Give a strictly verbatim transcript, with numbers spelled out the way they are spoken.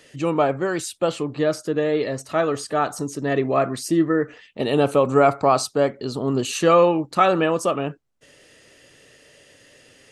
Joined by a very special guest today, as Tyler Scott, Cincinnati wide receiver and N F L draft prospect, is on the show. Tyler, man, what's up, man?